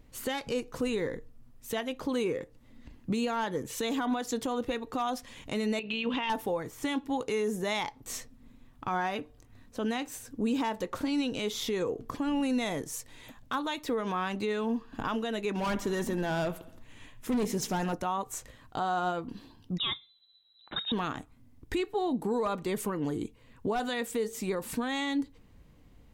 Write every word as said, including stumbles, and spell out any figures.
Set it clear. Set it clear. Be honest. Say how much the toilet paper costs, and then they give you half for it. Simple as that. All right. So next, we have the cleaning issue. Cleanliness. I'd like to remind you, I'm going to get more into this in the Phenice's final thoughts. Uh, mine. People grew up differently. Whether if it's your friend,